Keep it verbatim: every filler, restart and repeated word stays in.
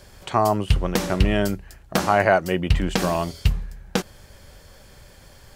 Toms, when they come in, our hi-hat may be too strong.